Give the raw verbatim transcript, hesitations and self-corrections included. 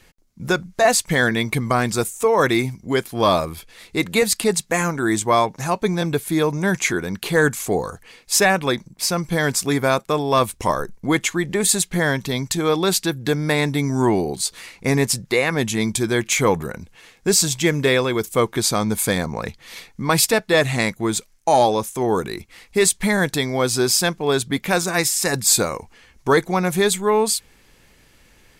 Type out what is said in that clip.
The best parenting combines authority with love. It gives kids boundaries while helping them to feel nurtured and cared for. Sadly, some parents leave out the love part, which reduces parenting to a list of demanding rules, and it's damaging to their children. This is Jim Daly with Focus on the Family. My stepdad Hank was all authority. His parenting was as simple as because I said so. Break one of his rules?